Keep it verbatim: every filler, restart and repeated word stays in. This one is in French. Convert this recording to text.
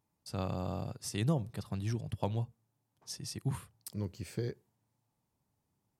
Ça, c'est énorme, quatre-vingt-dix jours en trois mois. C'est, c'est ouf. Donc il fait